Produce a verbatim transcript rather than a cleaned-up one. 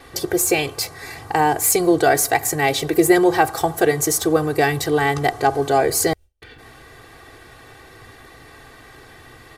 fifty percent uh, single dose vaccination, because then we'll have confidence as to when we're going to land that double dose. And